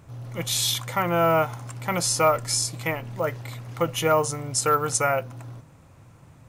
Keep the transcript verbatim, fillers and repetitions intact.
which kind of kind of sucks. You can't like put gels in servers that